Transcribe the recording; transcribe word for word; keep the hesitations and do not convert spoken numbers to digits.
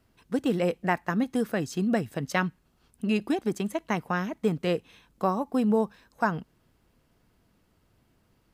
với tỷ lệ đạt tám mươi tư phẩy chín mươi bảy phần trăm. Nghị quyết về chính sách tài khóa tiền tệ có quy mô khoảng